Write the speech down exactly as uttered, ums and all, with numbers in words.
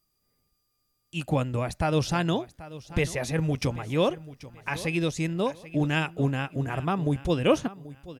Y cuando ha estado sano, pese a ser mucho mayor, ha seguido siendo una, una, un arma muy poderosa.